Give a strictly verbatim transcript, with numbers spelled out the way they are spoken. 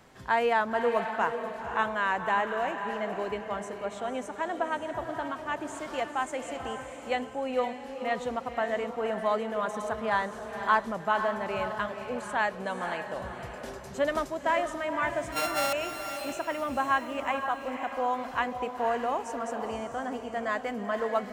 ay uh, maluwag pa ang uh, Daloy, Green and Golden Consituation. Yung sa kanang bahagi na papuntang Makati City at Pasay City, yan po yung medyo makapal na rin po yung volume ng mga sasakyan at mabagal na rin ang usad ng mga ito. Diyan naman po tayo sa may Marcos Highway. Yung sa kaliwang bahagi ay papunta pong Antipolo. Sa mga sandali nito, nakikita natin maluwag